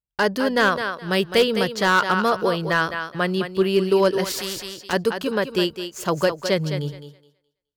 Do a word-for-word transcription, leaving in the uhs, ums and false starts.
ꯑꯗꯨꯅ ꯃꯩꯇꯩ ꯃꯆꯥ ꯑꯃ ꯑꯣꯏꯅ ꯃꯅꯤꯄꯨꯔꯤ ꯂꯣꯜ ꯑꯁꯤ ꯑꯗꯨꯛꯀꯤ ꯃꯇꯤꯛ ꯁꯧꯒꯠꯆꯅꯤꯡꯢ꯫